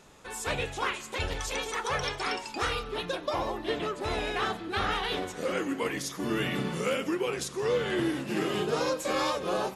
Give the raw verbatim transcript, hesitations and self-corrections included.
City twice, take a chase of all the dice, right with the bone in the rain of night. Everybody scream, everybody scream, you don't tell the